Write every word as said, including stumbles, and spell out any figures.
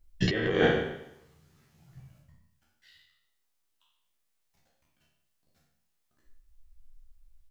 Tiempo ya.